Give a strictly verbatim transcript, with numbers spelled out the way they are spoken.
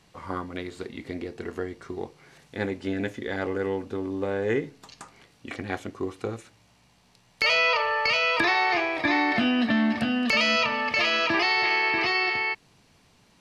harmonies that you can get that are very cool. And again, if you add a little delay, you can have some cool stuff.